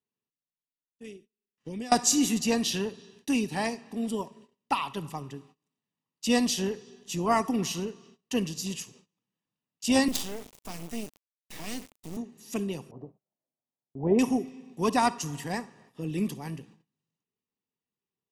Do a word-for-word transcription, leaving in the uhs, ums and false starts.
对，我们要继续坚持对台工作大政方针，坚持九二共识政治基础，坚持反对台独分裂活动，维护国家主权和领土安整。